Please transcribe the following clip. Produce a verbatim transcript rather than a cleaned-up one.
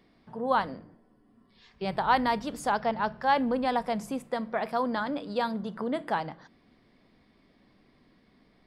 keruan. Kenyataan Najib seakan-akan menyalahkan sistem perakaunan yang digunakan